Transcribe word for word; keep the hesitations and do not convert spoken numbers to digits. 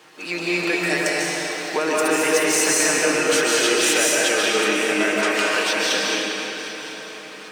You knew Bucata? Well, it's the, it is the second trilogy set during the American Revolution.